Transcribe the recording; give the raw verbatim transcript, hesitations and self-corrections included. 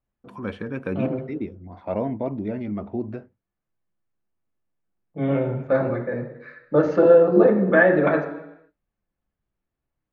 ادخل اشارك اجيب اه. ميداليه، ما حرام برضو يعني المجهود ده. امم فاهمك، ايه. بس آه، والله عادي الواحد